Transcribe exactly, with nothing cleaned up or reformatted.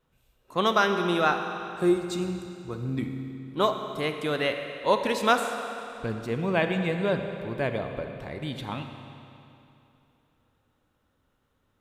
この番組は黑金文旅の提供でお送りします。本节目来宾言论不代表本台立场。